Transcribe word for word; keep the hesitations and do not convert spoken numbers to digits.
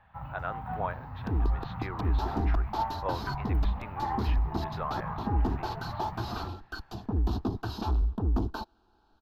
an unquiet and mysterious country of inextinguishable desires and fears.